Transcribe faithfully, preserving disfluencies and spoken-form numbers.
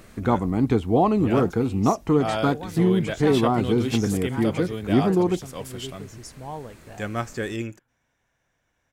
The government is warning ja. workers not to expect uh, so huge der, pay rises in the near future, so in even though the... Der macht ja irgend...